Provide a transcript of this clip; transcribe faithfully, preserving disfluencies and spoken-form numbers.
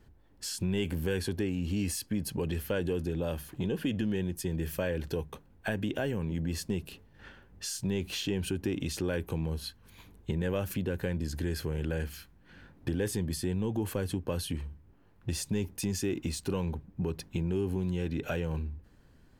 Snake vex so he he spit, but the fire just dey laugh. You know if you do me anything, the fire talk. I be iron, you be snake. Snake shame so he slide comot. He never feel that kind of disgrace for his life. The lesson be say no go fight who pass you. The snake think say he strong, but he no even near the iron.